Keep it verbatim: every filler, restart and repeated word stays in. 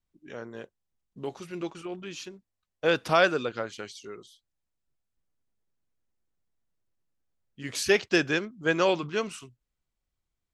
Yani dokuz bin dokuz yüz olduğu için evet Tyler'la karşılaştırıyoruz. Yüksek dedim ve ne oldu biliyor musun?